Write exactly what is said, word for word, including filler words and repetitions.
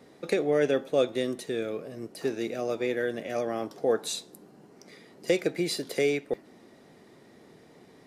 Look at where they're plugged into, into the elevator and the aileron ports. Take a piece of tape or